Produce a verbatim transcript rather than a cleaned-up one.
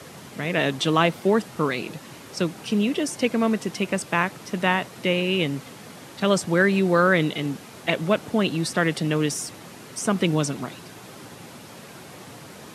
right? A July fourth parade. So can you just take a moment to take us back to that day and tell us where you were and, and at what point you started to notice something wasn't right?